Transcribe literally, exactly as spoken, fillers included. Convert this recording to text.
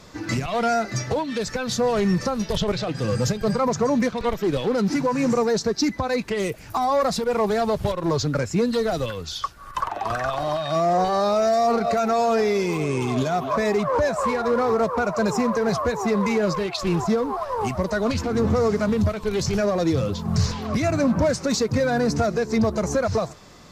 Y ahora, un descanso en tanto sobresalto. Nos encontramos con un viejo conocido, un antiguo miembro de este Chip Parade que ahora se ve rodeado por los recién llegados. Arcanoid, la peripecia de un ogro perteneciente a una especie en vías de extinción y protagonista de un juego que también parece destinado al adiós. Pierde un puesto y se queda en esta decimotercera plaza.